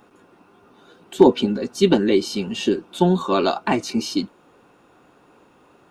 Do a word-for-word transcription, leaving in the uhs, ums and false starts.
作品的基本类型是综合了爱情喜剧、